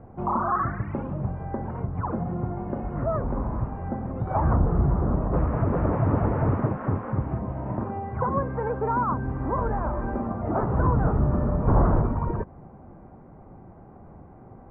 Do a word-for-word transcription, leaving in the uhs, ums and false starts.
Someone finish it off! Slow down! Persona!